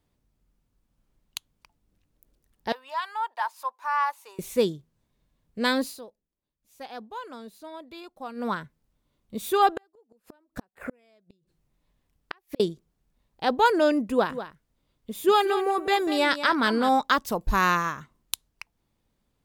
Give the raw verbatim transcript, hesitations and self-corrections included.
Awia no da so paa seesei. Nanso, se ebo no nson de kɔ no a, nsuo begugu fam kakraa bi. Afei, ebo no ndu a, nsuo no mu bemia ama no atɔ paa.